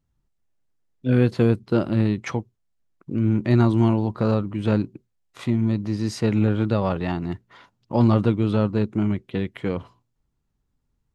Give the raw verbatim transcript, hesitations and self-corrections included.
Evet, evet, da, e, çok m, en az Marvel kadar güzel film ve dizi serileri de var yani. Onları da göz ardı etmemek gerekiyor.